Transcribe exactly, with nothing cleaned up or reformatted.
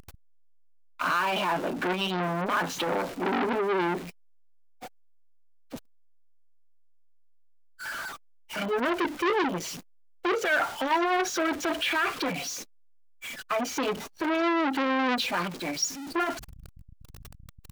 I have a green monster. And look at these. These are all sorts of tractors. I see three green tractors. Let's